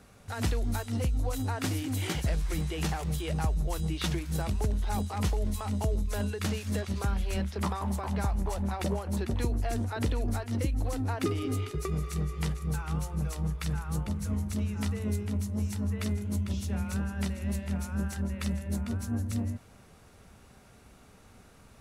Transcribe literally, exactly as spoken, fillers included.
I do, I take what I need. Every day out here, out on these streets, I move how I move my own melody. That's my hand to mouth. I got what I want to do. As I do, I take what I need. I don't know, I don't know. These days, these days, shining, shining, shining.